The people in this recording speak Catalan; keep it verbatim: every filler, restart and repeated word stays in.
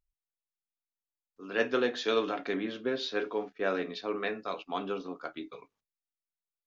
El dret d'elecció dels arquebisbes ser confiada inicialment als monjos del capítol.